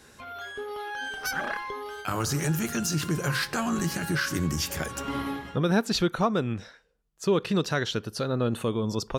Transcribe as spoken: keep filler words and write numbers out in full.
Aber sie entwickeln sich mit erstaunlicher Geschwindigkeit. Damit herzlich willkommen zur Kinotagesstätte, zu einer neuen Folge unseres Podcasts.